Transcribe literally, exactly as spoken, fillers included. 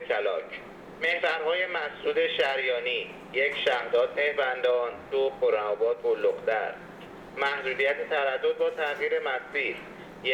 کلاک. محورهای مسعود شهریانی، یک شهداد مهربندان، دو خرم‌آباد بلوغ‌در. محدودیت تردد با تغییر مسیر.